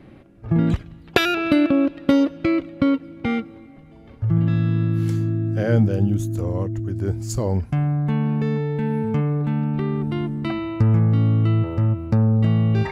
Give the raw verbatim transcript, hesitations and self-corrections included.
And then you start with the song.